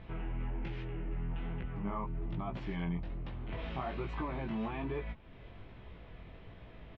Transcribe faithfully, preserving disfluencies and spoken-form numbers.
No, not seeing any. All right, let's go ahead and land it.